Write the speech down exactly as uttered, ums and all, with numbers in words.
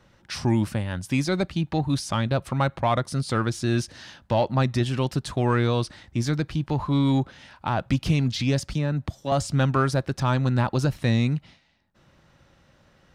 True fans. These are the people who signed up for my products and services, bought my digital tutorials. These are the people who uh, became G S P N Plus members at the time when that was a thing.